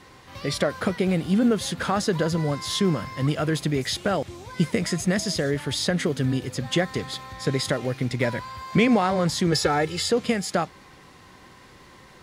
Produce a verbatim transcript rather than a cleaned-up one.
They start cooking, and even though Tsukasa doesn't want Suma and the others to be expelled, he thinks it's necessary for Central to meet its objectives, so they start working together. Meanwhile, on Suma's side, he still can't stop